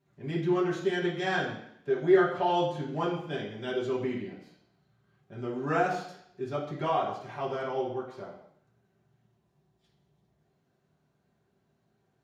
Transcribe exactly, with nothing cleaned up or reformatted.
I need to understand again that we are called to one thing, and that is obedience. And the rest is up to God as to how that all works out.